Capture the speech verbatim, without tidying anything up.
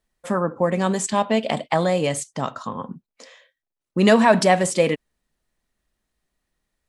for reporting on this topic at L A ist dot com. We know how devastated